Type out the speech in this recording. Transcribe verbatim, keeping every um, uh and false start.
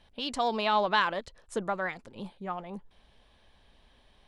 "He told me all about it," said Brother Anthony, yawning.